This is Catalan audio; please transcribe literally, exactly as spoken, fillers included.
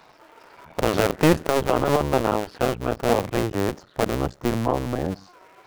Els artistes van abandonar els seus mètodes rígids per un estil molt més